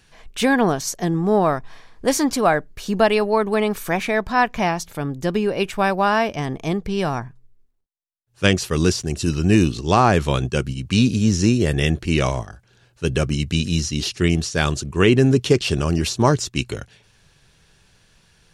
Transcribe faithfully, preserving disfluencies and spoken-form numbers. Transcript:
journalists, and more. Listen to our Peabody Award-winning Fresh Air podcast from W H Y Y and N P R. Thanks for listening to the news live on W B E Z and N P R. The W B E Z stream sounds great in the kitchen on your smart speaker